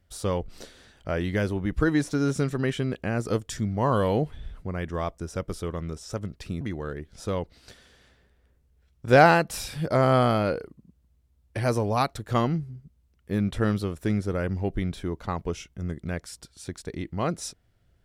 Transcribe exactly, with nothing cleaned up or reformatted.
So uh, you guys will be previous to this information as of tomorrow when I drop this episode on the seventeenth of February. So that uh, has a lot to come in terms of things that I'm hoping to accomplish in the next six to eight months.